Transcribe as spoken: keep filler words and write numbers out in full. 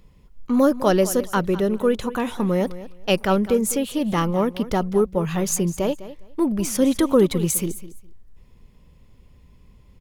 মই কলেজত আৱেদন কৰি থকাৰ সময়ত একাউণ্টেঞ্চিৰ সেই ডাঙৰ কিতাপবোৰ পঢ়াৰ চিন্তাই মোক বিচলিত কৰি তুলিছিল।